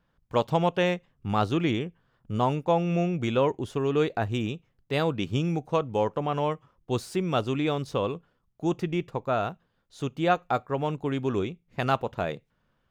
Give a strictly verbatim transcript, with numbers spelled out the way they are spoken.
প্ৰথমতে মাজুলীৰ নঙকঙমোং বিলৰ ওচৰলৈ আহি তেওঁ দিহিঙমুখত বৰ্তমানৰ পশ্চিম মাজুলী অঞ্চল কোঠ দি থকা চুতীয়াক আক্ৰমণ কৰিবলৈ সেনা পঠায়।